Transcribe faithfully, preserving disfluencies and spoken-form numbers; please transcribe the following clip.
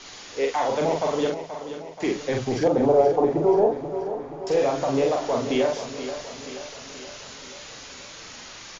eh, agotemos los patrullas, sí, en función del número de solicitudes, se dan también las cuantías